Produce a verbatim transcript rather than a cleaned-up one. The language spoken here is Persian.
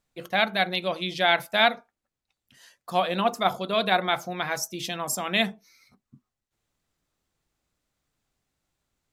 دقیق‌تر، در نگاهی ژرف‌تر، کائنات و خدا در مفهوم هستی شناسانه